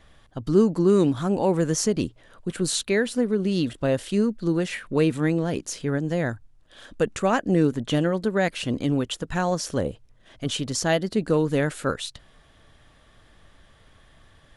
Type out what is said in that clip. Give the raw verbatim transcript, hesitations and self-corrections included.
A blue gloom hung over the city, which was scarcely relieved by a few bluish, wavering lights here and there. But Trot knew the general direction in which the palace lay, and she decided to go there first.